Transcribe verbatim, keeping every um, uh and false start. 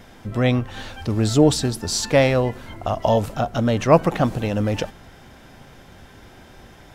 Bring the resources, the scale uh, of a, a major opera company and a major